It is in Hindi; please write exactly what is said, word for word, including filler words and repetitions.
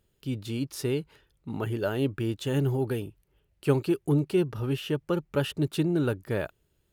की जीत से महिलाएँ बेचैन हो गईं क्योंकि उनके भविष्य पर प्रश्न चिन्ह लग गया।